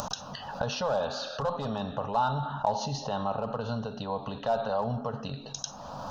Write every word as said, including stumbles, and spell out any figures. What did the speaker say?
Això és, pròpiament parlant, el sistema representatiu aplicat a un partit.